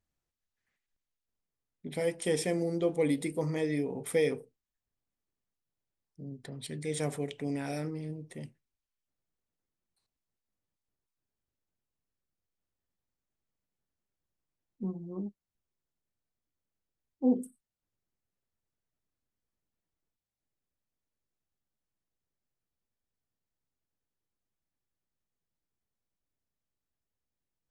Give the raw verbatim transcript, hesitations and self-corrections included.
Tú sabes que ese mundo político es medio feo. Entonces, desafortunadamente, ujú. Uf,